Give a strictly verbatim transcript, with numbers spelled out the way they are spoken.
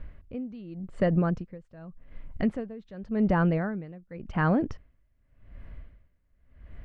"Indeed," said Monte Cristo. "And so those gentlemen down there are men of great talent?"